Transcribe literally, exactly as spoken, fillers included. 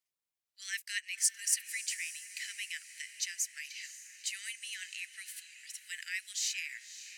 Well, I've got an exclusive free training coming up that just might help. Join me on April fourth when I will share